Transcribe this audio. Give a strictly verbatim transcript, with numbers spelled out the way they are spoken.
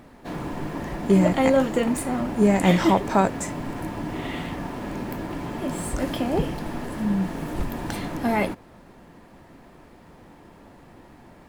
Yeah, I love dim sum. Yeah, and hot pot. Yes, okay. Mm. All right.